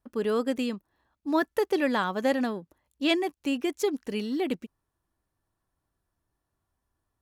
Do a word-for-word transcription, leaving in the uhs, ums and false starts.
പുരോഗതിയും മൊത്തത്തിലുള്ള അവതരണവും എന്നെ തികച്ചും ത്രില്ലടിപ്പി